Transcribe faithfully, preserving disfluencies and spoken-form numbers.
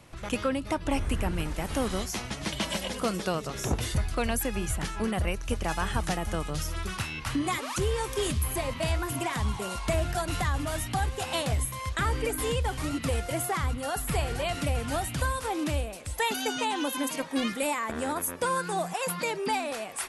que conecta prácticamente a todos con todos. Conoce Visa, una red que trabaja para todos. Nat Geo Kids se ve más grande, te contamos por qué es. Ha crecido, cumple tres años, celebremos todo el mes. Festejemos nuestro cumpleaños todo este mes.